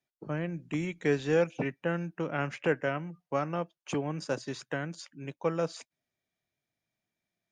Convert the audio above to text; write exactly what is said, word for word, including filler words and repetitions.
When de Keyser returned to Amsterdam, one of Jones' assistants, Nicholas